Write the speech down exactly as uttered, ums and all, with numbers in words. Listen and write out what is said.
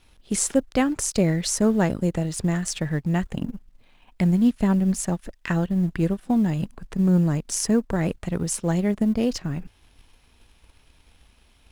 He slipped downstairs so lightly that his master heard nothing, and then he found himself out in the beautiful night with the moonlight so bright that it was lighter than daytime.